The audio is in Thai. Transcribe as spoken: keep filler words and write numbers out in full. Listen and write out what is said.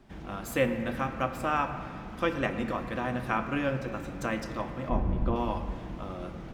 เซ็นนะครับรับทราบถ้อยแถลงนี้ก่อนก็ได้นะครับเรื่องจะตัดสินใจจะออกไม่ออกนี่ก็